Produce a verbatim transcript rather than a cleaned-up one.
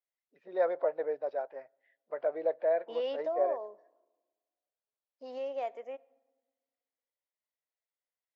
इसीलिए हमें पढ़ने भेजना चाहते हैं, बट अभी लगता है यार वो सही तो, कह रहे हैं। ये कहते थे